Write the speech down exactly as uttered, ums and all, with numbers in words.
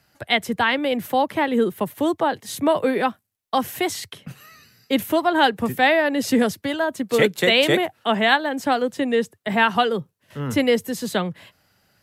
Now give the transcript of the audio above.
er til dig med en forkærlighed for fodbold, små øer og fisk. Et fodboldhold på Færøerne søger spillere til både check, check, dame- check. og herrelandsholdet til næste, herreholdet mm. til næste sæson.